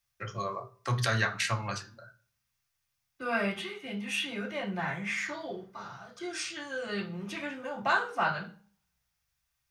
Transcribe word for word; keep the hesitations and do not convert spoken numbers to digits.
适合了，都比较养生了，现在。对，这一点就是有点难受吧，就是，嗯，这个是没有办法的。